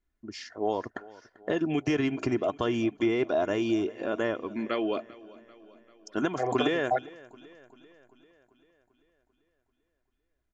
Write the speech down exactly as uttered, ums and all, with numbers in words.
مش حوار. المدير يمكن يبقى طيب، يبقى رايق رايق مروق، انما في انا متفق الكليه. معاك.